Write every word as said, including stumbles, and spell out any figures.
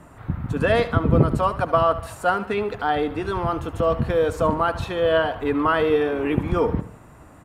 Today I'm gonna talk about something I didn't want to talk uh, so much uh, in my uh, review.